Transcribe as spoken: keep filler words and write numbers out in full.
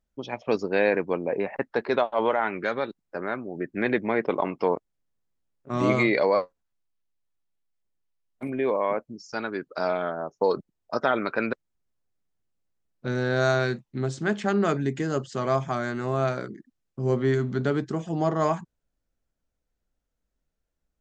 مش عارف راس غارب ولا ايه، حته كده عباره عن جبل تمام، وبيتملي بميه الامطار. اه. بيجي اوقات حملي واوقات من السنه بيبقى فاضي. قطع المكان ده. آه، ما سمعتش عنه قبل كده بصراحة، يعني هو هو بي... ده بتروحوا مرة واحدة؟